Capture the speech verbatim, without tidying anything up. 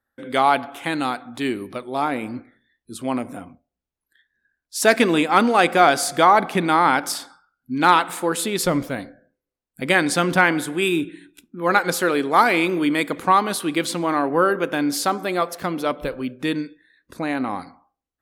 God cannot do, but lying is one of them. Secondly, unlike us, God cannot not foresee something. Again, sometimes we, we're not necessarily lying. We make a promise, we give someone our word, but then something else comes up that we didn't plan on.